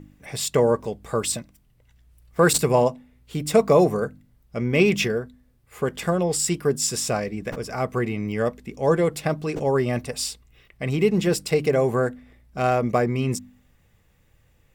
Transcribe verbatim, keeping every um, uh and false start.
historical person. First of all, he took over a major fraternal secret society that was operating in Europe, the Ordo Templi Orientis. And he didn't just take it over um, by means